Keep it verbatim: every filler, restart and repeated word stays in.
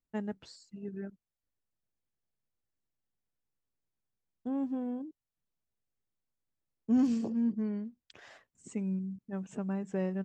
É, não é possível. Uhum. Uhum. Sim, é a pessoa mais velha.